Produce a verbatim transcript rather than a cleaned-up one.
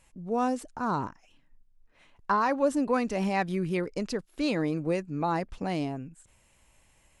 was I. I wasn't going to have you here interfering with my plans.